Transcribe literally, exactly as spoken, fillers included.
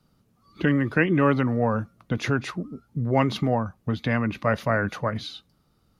During the Great Northern War, the church once more was damaged by fire twice.